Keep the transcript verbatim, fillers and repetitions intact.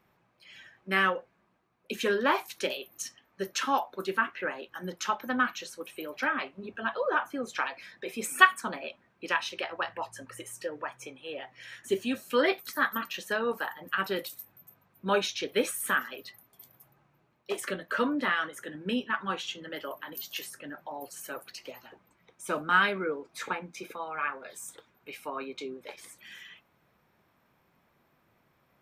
Now, if you left it, the top would evaporate and the top of the mattress would feel dry. And you'd be like, oh, that feels dry. But if you sat on it, you'd actually get a wet bottom because it's still wet in here. So if you flipped that mattress over and added moisture this side, it's going to come down, it's going to meet that moisture in the middle, and it's just going to all soak together. So my rule, twenty-four hours before you do this.